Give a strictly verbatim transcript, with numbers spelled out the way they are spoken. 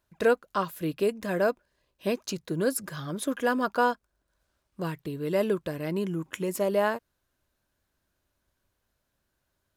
Truck आफ्रिकेक धाडप हें चिंतूनच घाम सुटला म्हाका. वाटेवेल्या लुटाऱ्यांनी लुटले जाल्यार?